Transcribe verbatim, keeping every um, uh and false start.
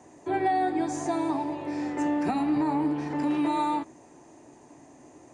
I love your song, so come on, come on.